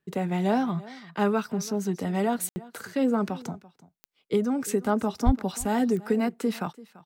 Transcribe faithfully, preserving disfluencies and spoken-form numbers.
C'est ta valeur. Avoir conscience de ta valeur, c'est très important. Et donc, c'est important pour ça de connaître tes forces.